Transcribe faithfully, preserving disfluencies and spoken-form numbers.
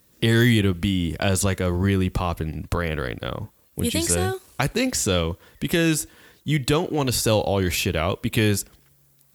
area to be as like a really poppin' brand right now. You, you think say? so? I think so, because you don't want to sell all your shit out, because